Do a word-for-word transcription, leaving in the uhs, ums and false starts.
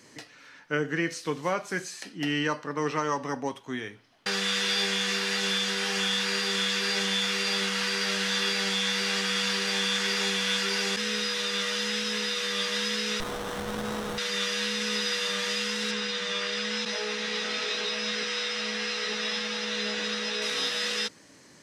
Grid сто двадцать, и я продолжаю обработку ей.